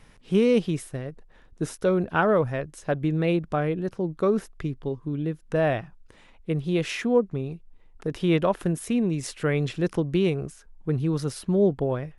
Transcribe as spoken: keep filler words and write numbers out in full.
Here, he said, the stone arrowheads had been made by little ghost people who lived there, and he assured me that he had often seen these strange little beings when he was a small boy.